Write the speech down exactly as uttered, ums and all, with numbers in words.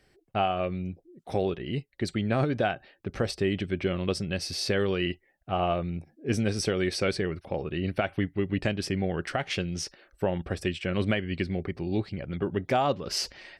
um, quality, because we know that the prestige of a journal doesn't necessarily um, isn't necessarily associated with quality. In fact, we, we we tend to see more retractions from prestige journals, maybe because more people are looking at them. But regardless,